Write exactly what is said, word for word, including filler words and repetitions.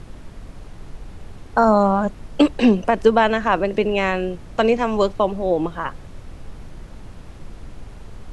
เอ่อปัจจุบันนะคะมันเป็นงานตอนนี้ทำ work from home ค่ะ